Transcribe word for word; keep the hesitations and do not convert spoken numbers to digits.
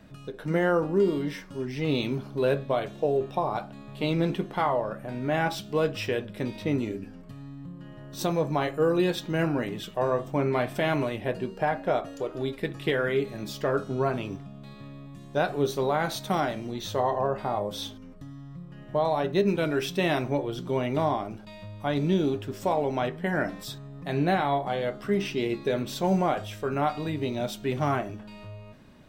The Khmer Rouge regime, led by Pol Pot, came into power and mass bloodshed continued. Some of my earliest memories are of when my family had to pack up what we could carry and start running. That was the last time we saw our house. While I didn't understand what was going on, I knew to follow my parents, and now I appreciate them so much for not leaving us behind.